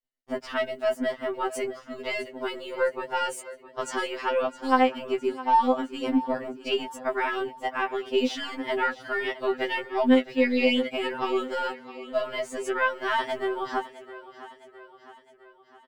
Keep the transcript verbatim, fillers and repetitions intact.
the time investment and what's included when you work with us. I'll tell you how to apply and give you all of the important dates around the application and our current open enrollment period and all of the bonuses around that, and then we'll have